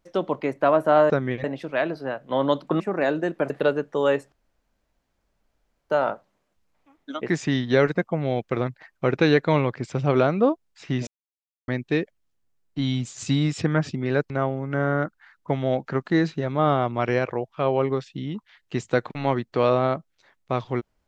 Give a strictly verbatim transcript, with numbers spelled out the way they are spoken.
esto porque está basada también en hechos reales, o sea, no, no con hecho real del detrás de toda esta. Creo que sí, ya ahorita como, perdón, ahorita ya con lo que estás hablando, sí, realmente, y sí se me asimila a una, como creo que se llama marea roja o algo así, que está como habituada bajo